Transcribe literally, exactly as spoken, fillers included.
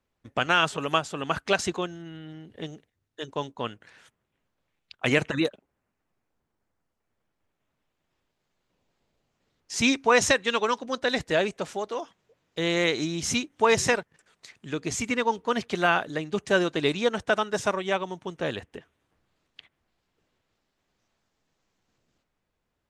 Empanadas son lo más, son lo más clásico en, en, en Concón. Ayer te había... Sí, puede ser. Yo no conozco Punta del Este, he visto fotos eh, y sí, puede ser. Lo que sí tiene Concón es que la, la industria de hotelería no está tan desarrollada como en Punta del Este.